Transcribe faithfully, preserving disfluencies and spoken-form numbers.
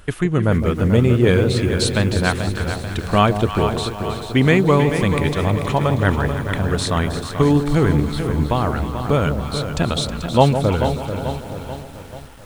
If we remember the many years he has spent in Africa, deprived of books, we may well think it an uncommon memory can recite whole poems from Byron, Burns, Tennyson, Longfellow,